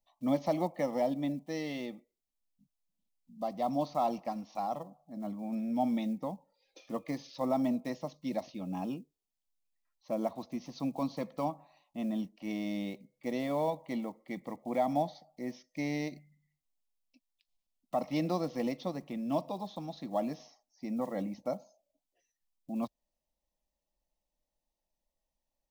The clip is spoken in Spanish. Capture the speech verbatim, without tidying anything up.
no es algo que realmente vayamos a alcanzar en algún momento. Creo que solamente es aspiracional. O sea, la justicia es un concepto en el que creo que lo que procuramos es que, partiendo desde el hecho de que no todos somos iguales, siendo realistas, unos